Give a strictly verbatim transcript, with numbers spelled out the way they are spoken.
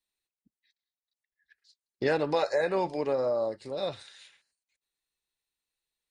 Ja, nochmal Enno, Bruder, klar.